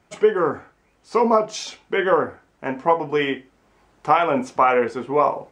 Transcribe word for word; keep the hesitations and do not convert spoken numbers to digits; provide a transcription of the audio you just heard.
bigger, so much bigger, and probably Thailand spiders as well.